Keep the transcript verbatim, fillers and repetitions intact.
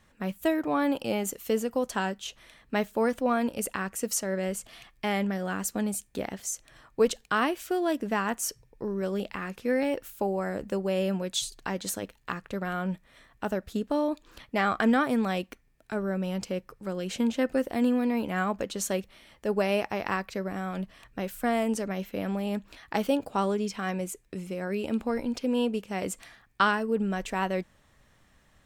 My third one is physical touch. My fourth one is acts of service. And my last one is gifts, which I feel like that's really accurate for the way in which I just like act around other people. Now, I'm not in like a romantic relationship with anyone right now, but just like the way I act around my friends or my family, I think quality time is very important to me because I would much rather